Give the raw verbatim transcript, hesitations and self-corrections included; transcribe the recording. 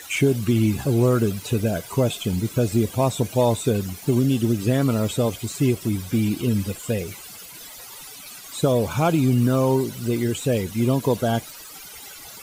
should be alerted to that question, because the Apostle Paul said that we need to examine ourselves to see if we be in the faith. So how do you know that you're saved? You don't go back